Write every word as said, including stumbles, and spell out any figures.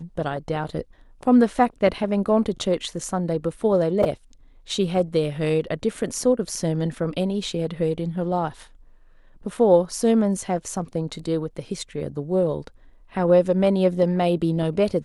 but I doubt it, from the fact that having gone to church the Sunday before they left, she had there heard a different sort of sermon from any she had heard in her life. Before, sermons have something to do with the history of the world. However, many of them may be no better